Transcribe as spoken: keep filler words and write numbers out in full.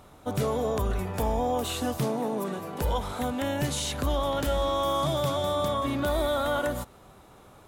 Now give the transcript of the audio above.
داریم عاشقانه با همه اشکالا